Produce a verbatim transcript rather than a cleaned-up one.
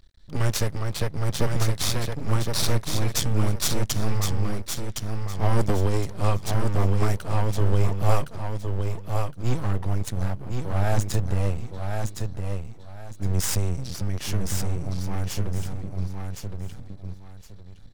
My check, my check, my check, my check, my check, my two, one, two, turn my mic, turn my all the way up, turn the mic all the way up, all the way up. We are going to have a blast today, blast today. Let me see, just make sure it's on mine, should have been on mine, should have been on mine, should have been.